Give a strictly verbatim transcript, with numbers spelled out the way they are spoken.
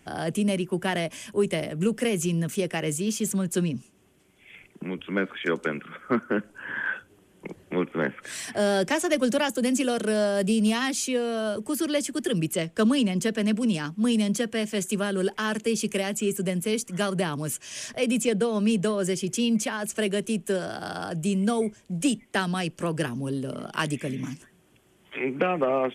tinerii cu care, uite, lucrezi în fiecare zi și îți mulțumim. Mulțumesc și eu pentru... Mulțumesc. Casa de Cultură a Studenților din Iași, cu surle și cu trâmbițe, că mâine începe nebunia. Mâine începe Festivalul Artei și Creației Studențești Gaudeamus. Ediție două mii douăzeci și cinci, ați pregătit din nou dita mai programul, adică Liman. Da, da,